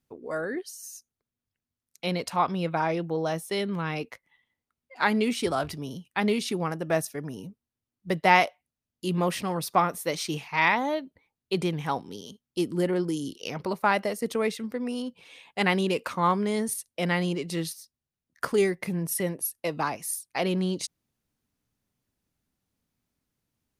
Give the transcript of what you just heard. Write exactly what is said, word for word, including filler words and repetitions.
worse. And it taught me a valuable lesson. Like, I knew she loved me. I knew she wanted the best for me. But that emotional response that she had, it didn't help me. It literally amplified that situation for me. And I needed calmness, and I needed just clear consent advice. I didn't need